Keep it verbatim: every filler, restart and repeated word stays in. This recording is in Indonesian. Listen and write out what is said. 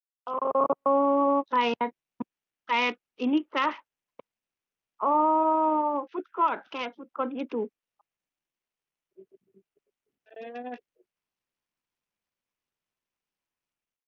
Oh, kayak kayak ini kah? Oh, food court, kayak food court gitu?